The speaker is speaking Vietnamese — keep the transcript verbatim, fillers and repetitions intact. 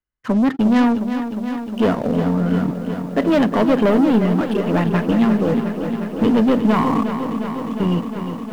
thống nhất với nhau, kiểu tất nhiên là có việc lớn thì mọi chuyện phải bàn bạc với nhau rồi, những cái việc nhỏ thì